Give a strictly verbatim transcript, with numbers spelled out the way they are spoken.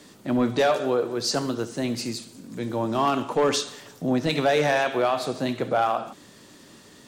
And we've dealt with, with some of the things he's been going on. Of course, when we think of Ahab, we also think about